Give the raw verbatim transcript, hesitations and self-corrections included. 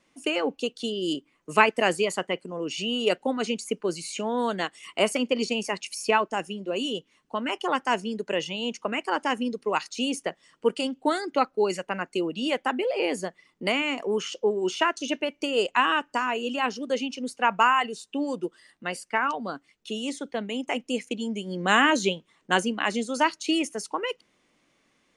ver o que que vai trazer essa tecnologia, como a gente se posiciona, essa inteligência artificial está vindo aí, como é que ela está vindo para a gente, como é que ela está vindo para o artista, porque enquanto a coisa está na teoria, tá beleza, né? O, o chat G P T, ah, tá, ele ajuda a gente nos trabalhos, tudo, mas calma, que isso também está interferindo em imagem, nas imagens dos artistas, como é que